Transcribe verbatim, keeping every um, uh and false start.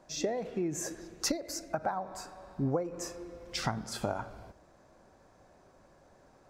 share his tips about weight transfer.